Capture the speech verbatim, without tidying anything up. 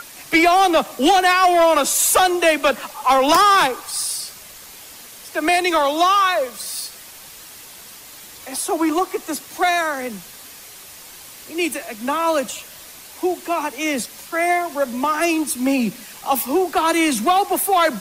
beyond the one hour on a Sunday, but our lives. It's demanding our lives. And so we look at this prayer and we need to acknowledge who God is. Prayer reminds me of who God is. Well before I